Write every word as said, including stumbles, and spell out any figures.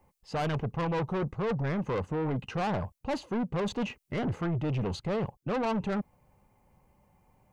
Sign up with promo code PROGRAM for a four-week trial, plus free postage and free digital scale. No long-term